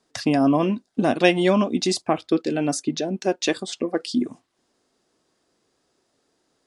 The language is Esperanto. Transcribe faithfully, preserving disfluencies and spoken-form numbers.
Trianon la regiono iĝis parto de la naskiĝanta Ĉeĥoslovakio.